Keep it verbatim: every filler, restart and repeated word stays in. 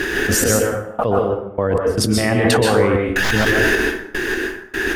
Is there a or is this mandatory? You know,